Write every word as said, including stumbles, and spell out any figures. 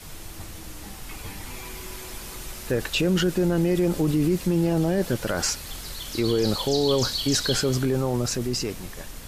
«Так чем же ты намерен удивить меня на этот раз?» И Вейн Хоуэлл искоса взглянул на собеседника.